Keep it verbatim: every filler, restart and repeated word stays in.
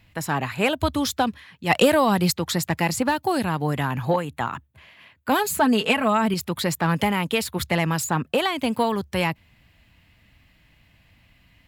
että saada helpotusta ja eroahdistuksesta kärsivää koiraa voidaan hoitaa. Kanssani eroahdistuksesta on tänään keskustelemassa eläinten kouluttaja